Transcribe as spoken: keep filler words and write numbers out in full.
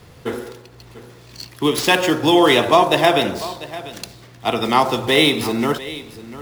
who have set your glory above the heavens, out of the mouth of babes and nurses.